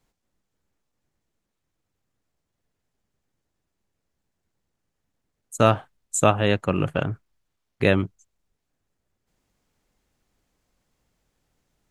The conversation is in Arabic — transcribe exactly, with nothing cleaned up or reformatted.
صح صح، هي كله فعلا. جامد.